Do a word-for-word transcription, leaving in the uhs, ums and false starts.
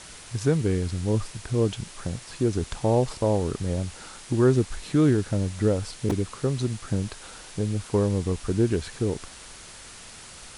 Azimbe is a most intelligent prince. He is a tall, stalwart man who wears a peculiar kind of dress made of crimson print in the form of a prodigious kilt.